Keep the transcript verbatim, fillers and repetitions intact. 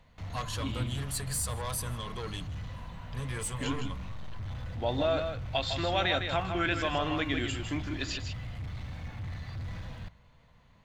Akşamdan yirmi sekiz sabaha senin orada olayım. Ne diyorsun, olur mu? Vallahi aslında var ya tam böyle zamanında geliyorsun çünkü eski